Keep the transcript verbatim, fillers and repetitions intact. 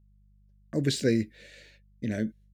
obviously, you know,